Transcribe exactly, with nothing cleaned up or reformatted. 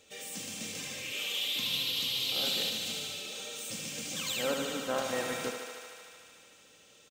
Okay. Now this is not having to